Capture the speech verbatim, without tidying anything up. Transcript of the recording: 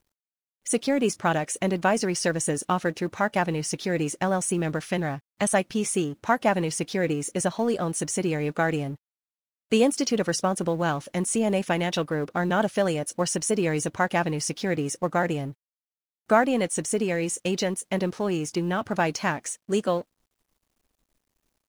Securities products and advisory services offered through Park Avenue Securities L L C, member FINRA, S I P C. Park Avenue Securities is a wholly owned subsidiary of Guardian. The Institute of Responsible Wealth and C N A Financial Group are not affiliates or subsidiaries of Park Avenue Securities or Guardian. Guardian, its subsidiaries, agents, and employees do not provide tax, legal,